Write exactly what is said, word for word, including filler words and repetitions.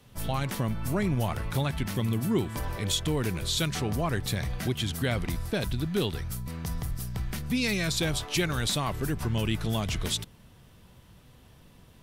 Applied from rainwater collected from the roof and stored in a central water tank, which is gravity fed to the building. B A S F's generous offer to promote ecological